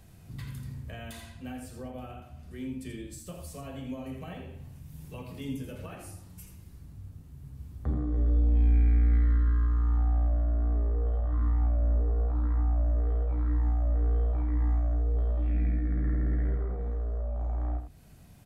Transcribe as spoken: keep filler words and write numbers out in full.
Uh, nice rubber ring to stop sliding while you're playing. Lock it into the place.